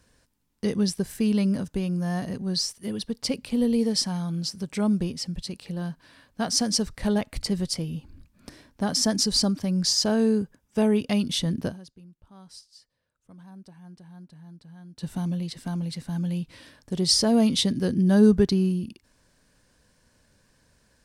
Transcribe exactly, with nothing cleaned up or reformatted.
It was the feeling of being there. It was it was particularly the sounds, the drum beats in particular, that sense of collectivity, that sense of something so very ancient that has been passed from hand to hand to hand to hand to hand to family to family to family, that is so ancient that nobody